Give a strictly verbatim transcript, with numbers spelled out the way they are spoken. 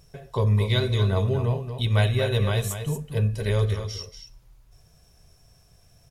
con Miguel de Unamuno y María de Maeztu, entre otros.